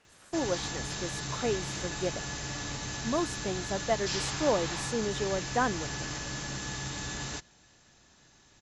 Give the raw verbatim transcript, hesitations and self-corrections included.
Foolishness, this craze for giving. Most things are better destroyed as soon as you are done with them.